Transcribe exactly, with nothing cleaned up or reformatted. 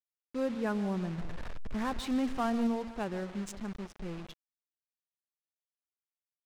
Good young woman. Perhaps you may find an old feather of Miss Temple's page.